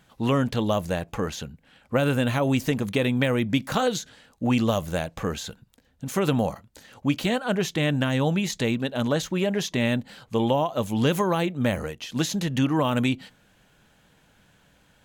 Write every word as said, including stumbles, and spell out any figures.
learn to love that person, rather than how we think of getting married because we love that person. And furthermore, we can't understand Naomi's statement unless we understand the law of Levirate marriage. Listen to Deuteronomy